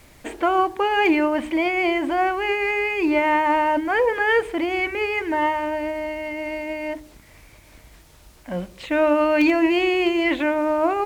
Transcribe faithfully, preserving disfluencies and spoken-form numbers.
Стопою слезовые на нас времена. Чую, вижу